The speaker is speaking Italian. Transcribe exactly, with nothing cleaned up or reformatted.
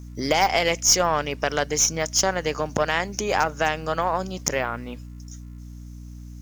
Le elezioni per la designazione dei componenti avvengono ogni tre anni.